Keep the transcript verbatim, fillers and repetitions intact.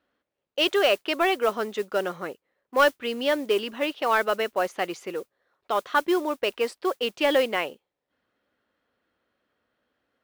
এইটো একেবাৰে গ্ৰহণযোগ্য নহয়। মই প্ৰিমিয়াম ডেলিভাৰী সেৱাৰ বাবে পইচা দিছিলোঁ, তথাপিও মোৰ পেকেজটো এতিয়ালৈ নাই।